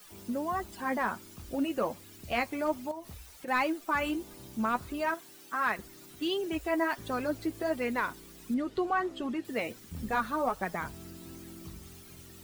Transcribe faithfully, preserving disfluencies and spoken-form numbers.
ᱱᱚᱣᱟ ᱪᱷᱟᱰᱟ ᱩᱱᱤ ᱫᱚ ᱮᱠᱞᱚᱵᱽᱵᱚ, ᱠᱨᱟᱭᱤᱢ ᱯᱷᱟᱭᱤᱞ, ᱢᱟᱯᱷᱤᱭᱟ ᱟᱨ ᱠᱤᱝ ᱞᱮᱠᱟᱱᱟᱜ ᱪᱚᱞᱚᱛ ᱪᱤᱛᱟᱹᱨ ᱨᱮᱱᱟᱜ ᱧᱩᱛᱩᱢᱟᱱ ᱪᱩᱨᱤᱛ ᱨᱮᱭ ᱜᱟᱦᱟᱣ ᱟᱠᱟᱫᱟ ᱾